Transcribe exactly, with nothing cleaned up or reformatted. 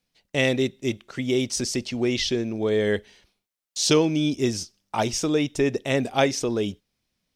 And it, it creates a situation where Sony is isolated and isolate